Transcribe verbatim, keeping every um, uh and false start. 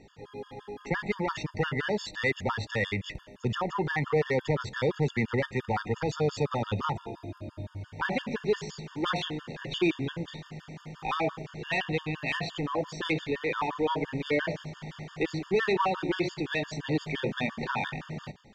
Tracking Russian progress stage by stage, the Jodrell Bank Radio Telescope has been directed by Professor Safar Adavo. I think that this Russian achievement of landing astronauts safely after orbiting the Earth is really one of the greatest events in the history of mankind.